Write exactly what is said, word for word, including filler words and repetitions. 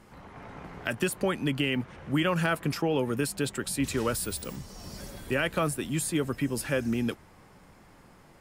At this point in the game, we don't have control over this district's C T O S system. The icons that you see over people's head mean that